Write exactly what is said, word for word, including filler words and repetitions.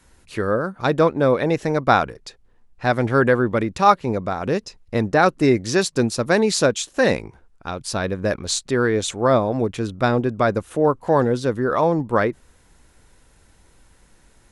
Cure? I don't know anything about it. Haven't heard everybody talking about it, and doubt the existence of any such thing outside of that mysterious realm which is bounded by the four corners of your own bright